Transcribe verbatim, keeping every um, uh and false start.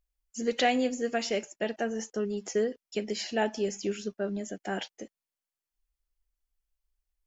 "Zwyczajnie wzywa się eksperta ze stolicy, kiedy ślad jest już zupełnie zatarty."